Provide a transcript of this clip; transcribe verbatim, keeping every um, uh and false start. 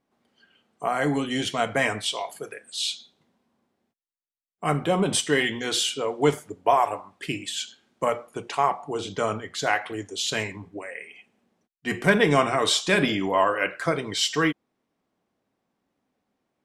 I will use my bandsaw for this. I'm demonstrating this uh, with the bottom piece, but the top was done exactly the same way. Depending on how steady you are at cutting straight,